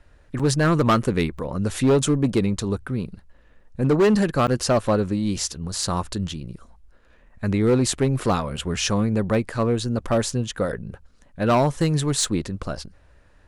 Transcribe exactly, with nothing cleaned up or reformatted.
It was now the month of April, and the fields were beginning to look green, and the wind had got itself out of the east and was soft and genial, and the early spring flowers were showing their bright colours in the parsonage garden, and all things were sweet and pleasant.